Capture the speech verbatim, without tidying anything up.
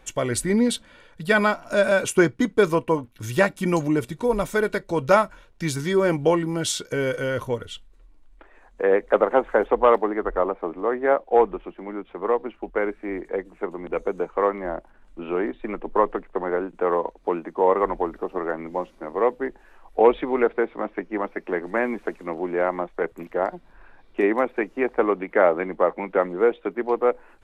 της Παλαιστίνης για να ε, στο επίπεδο το διακοινοβουλευτικό να φέρετε κοντά τις δύο εμπόλεμες ε, ε, χώρες. Ε, καταρχάς, ευχαριστώ πάρα πολύ για τα καλά σας λόγια. Όντως, το Συμβούλιο της Ευρώπης, που πέρυσι έκλεισε εβδομήντα πέντε χρόνια ζωής, είναι το πρώτο και το μεγαλύτερο πολιτικό όργανο, πολιτικός οργανισμός στην Ευρώπη. Όσοι βουλευτές είμαστε εκεί, είμαστε εκλεγμένοι στα κοινοβούλια μας, τα εθνικά, και είμαστε εκεί εθελοντικά. Δεν υπάρχουν ούτε αμοιβές, ούτε τίποτα.